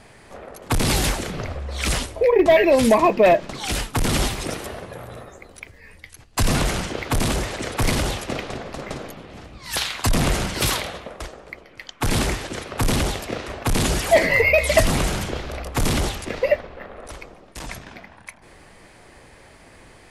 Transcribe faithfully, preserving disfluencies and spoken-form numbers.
Kurwa, ile on ma H P?